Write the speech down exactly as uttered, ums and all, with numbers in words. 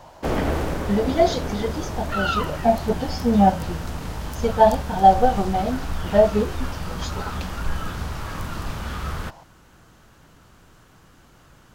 Le village était jadis partagé entre deux seigneuries, séparées par la voie romaine Bavay-Utrecht.